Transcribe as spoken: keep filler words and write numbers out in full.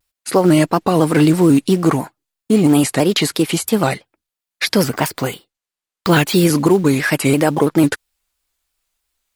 Словно я попала в ролевую игру или на исторический фестиваль. Что за косплей? Платье из грубой, хотя и добротной ткани.